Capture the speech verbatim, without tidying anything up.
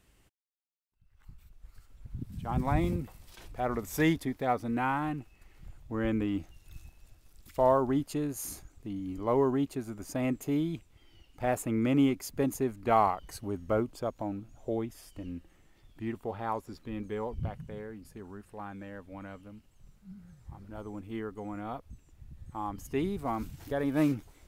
John Lane, Paddle to the Sea, two thousand nine. We're in the far reaches, the lower reaches of the Santee, passing many expensive docks with boats up on hoist and beautiful houses being built back there. You see a roof line there of one of them. Um, another one here going up. Um, Steve, um, got anything